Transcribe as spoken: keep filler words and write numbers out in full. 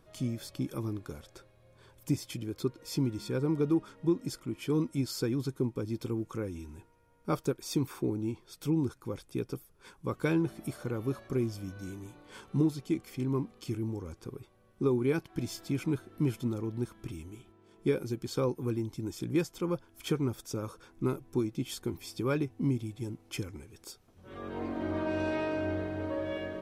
киевский авангард. В тысяча девятьсот семидесятом году был исключен из Союза композиторов Украины. Автор симфоний, струнных квартетов, вокальных и хоровых произведений, музыки к фильмам Киры Муратовой. Лауреат престижных международных премий. Я записал Валентина Сильвестрова в Черновцах на поэтическом фестивале «Меридиан Черновец».